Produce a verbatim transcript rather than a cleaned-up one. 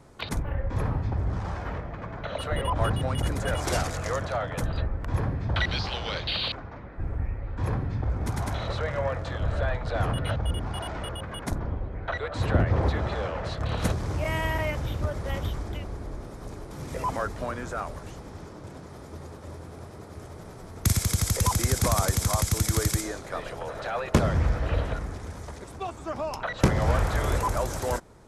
Hardpoint contest down. Your target. Missile away. Swinger one two, fangs out. Good strike, two kills. Yeah, jak szło też. Hardpoint is ours. Be advised, hostile U A V incoming. Visual, tally target. Explosives are hot. Swinger one two, Hellstorm.